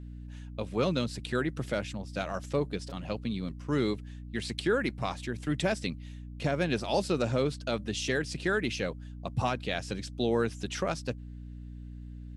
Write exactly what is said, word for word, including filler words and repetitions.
of well-known security professionals that are focused on helping you improve your security posture through testing. Kevin is also the host of the Shared Security Show, a podcast that explores the trust that